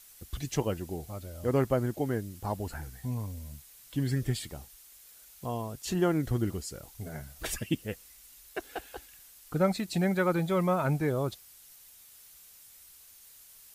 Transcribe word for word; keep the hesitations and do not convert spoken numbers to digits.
부딪혀가지고 맞아요. 여덟 반을 꼬맨 바보 사연에 음. 김승태 씨가 어, 칠 년을 더 늙었어요. 네. 그 사이에. 그 당시 진행자가 된 지 얼마 안 돼요.